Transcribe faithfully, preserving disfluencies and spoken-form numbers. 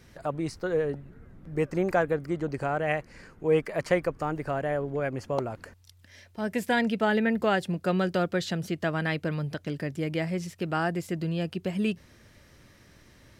अब इस बेहतरीन कारकर्दगी जो दिखा रहा है वो एक अच्छा ही कप्तान दिखा रहा है, वो है मिसबाह-उल हक। पाकिस्तान की पार्लियामेंट को आज मुकम्मल तौर पर शमसी तवानाई पर मुंतकिल कर दिया गया है, जिसके बाद इसे दुनिया की पहली